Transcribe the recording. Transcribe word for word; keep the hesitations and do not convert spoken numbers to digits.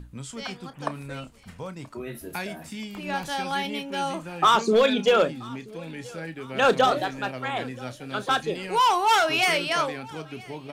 Nous souhaitons tout le monde bonne écoute. Haïti, Nations Unies, président. Ah, so what are you doing? Mettons message de l'Organisation des Nations Unies. Whoa, whoa, yeah, yo.